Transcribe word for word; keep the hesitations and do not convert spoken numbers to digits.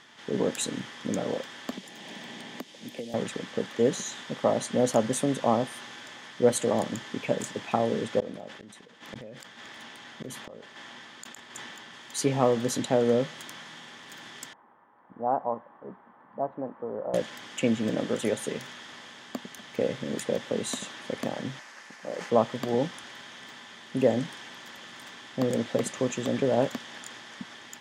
it works in no matter what. Okay, now we're just going to put this across. Notice how this one's off, the rest are on, because the power is going up into it, okay? This part. See how this entire row? That all, that's meant for uh, changing the numbers, you'll see. Okay, I'm just going to place, if I can, a block of wool, again, and we're going to place torches under that.